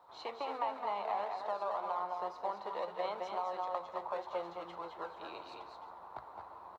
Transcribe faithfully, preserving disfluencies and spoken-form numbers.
Shipping magnate Aristotle Onassis wanted advanced knowledge of the questions which was refused.